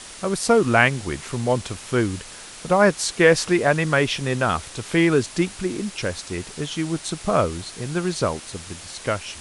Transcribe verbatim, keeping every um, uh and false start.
I was so languid from want of food that I had scarcely animation enough to feel as deeply interested as you would suppose in the results of the discussion.